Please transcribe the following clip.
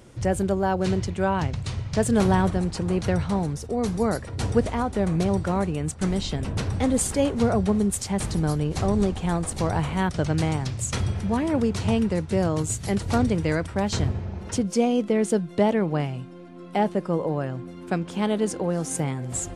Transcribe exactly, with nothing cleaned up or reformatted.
doesn't allow women to drive, doesn't allow them to leave their homes or work without their male guardian's permission, and a state where a woman's testimony only counts for a half of a man's. Why are we paying their bills and funding their oppression? Today there's a better way. Ethical oil from Canada's oil sands.